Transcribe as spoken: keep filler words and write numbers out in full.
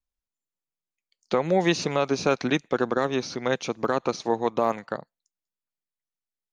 Тому вісімнадесять літ перебрав Єсимеч од брата свого Данка.